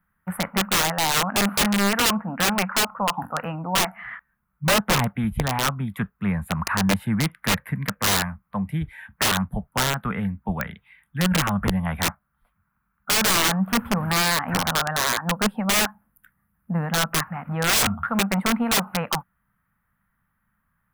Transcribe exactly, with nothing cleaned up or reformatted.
เสร็จเรียบร้อยแล้วในคนนี้รวมถึงเรื่องในครอบครัวของตัวเองด้วยเมื่อปลายปีที่แล้วมีจุดเปลี่ยนสำคัญในชีวิตเกิดขึ้นกับปรางตรงที่ปรางพบว่าตัวเองป่วยเรื่องราวมันเป็นยังไงครับก็ร้อนที่ผิวหน้าอยู่ตลอดเวลาหนูก็คิดว่าหรือเราตากแดดเยอะคือมันเป็นช่วงที่เราไปออก